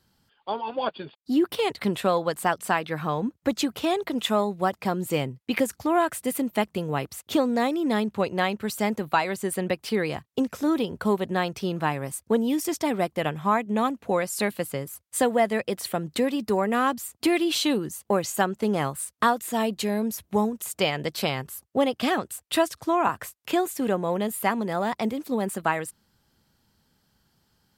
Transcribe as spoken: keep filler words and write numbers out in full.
I'm, I'm watching. You can't control what's outside your home, but you can control what comes in. Because Clorox disinfecting wipes kill ninety-nine point nine percent of viruses and bacteria, including covid nineteen virus, when used as directed on hard, non-porous surfaces. So whether it's from dirty doorknobs, dirty shoes, or something else, outside germs won't stand a chance. When it counts, trust Clorox. Kill Pseudomonas, Salmonella, and influenza virus.